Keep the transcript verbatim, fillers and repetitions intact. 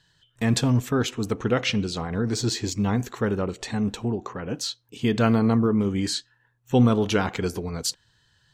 Antone Furst was the production designer. This is his ninth credit out of ten total credits. He had done a number of movies. Full Metal Jacket is the one that's